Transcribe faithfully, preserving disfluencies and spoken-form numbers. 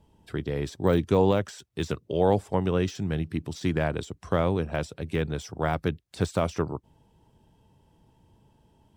three days. Relugolix is an oral formulation. Many people see that as a pro. It has, again, this rapid testosterone